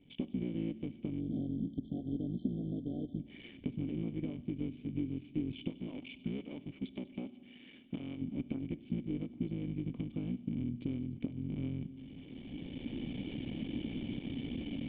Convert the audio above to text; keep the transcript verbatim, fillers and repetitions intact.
stoppen, dass dann ähm, die Fahrräder nicht ineinander greifen, dass man immer wieder auch dieses, dieses, dieses Stoppen auch spürt auf dem Fußballplatz. Ähm, und dann gibt es mit Leverkusen eben diesen Kontrahenten und ähm, dann äh,